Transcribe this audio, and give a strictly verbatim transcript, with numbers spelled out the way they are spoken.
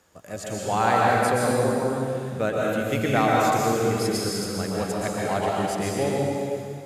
as to why that's so important. But if you think about the stability of systems and like what's ecologically stable,